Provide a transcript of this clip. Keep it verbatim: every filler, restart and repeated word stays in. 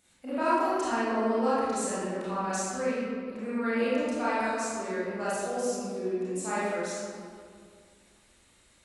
In about that time, our luck descended upon us three, and we were enabled to buy costlier and less wholesome food than Cypher's.